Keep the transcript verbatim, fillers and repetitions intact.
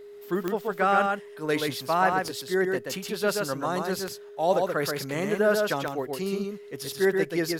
fruitful for God. Galatians five, it's a spirit that teaches us and reminds us all that Christ commanded us. John fourteen, it's a spirit that gives